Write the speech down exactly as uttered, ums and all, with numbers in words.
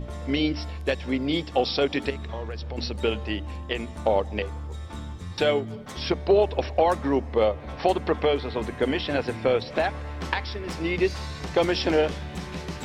means that we need also to take our responsibility in our neighborhood. So support of our group uh, for the proposals of the Commission as a first step. Action is needed. Commissioner,